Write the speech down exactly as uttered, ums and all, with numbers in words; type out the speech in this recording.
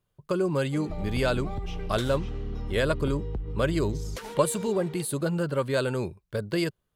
మొక్కలు మరియు మిరియాలు, అల్లం, ఏలకులు మరియు పసుపు వంటి సుగంధ ద్రవ్యాలను పెద్ద ఎత్తున